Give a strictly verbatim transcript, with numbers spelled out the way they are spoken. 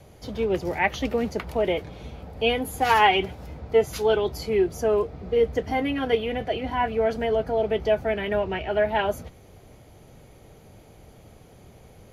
To do is we're actually going to put it inside this little tube. So depending on the unit that you have, yours may look a little bit different. I know at my other house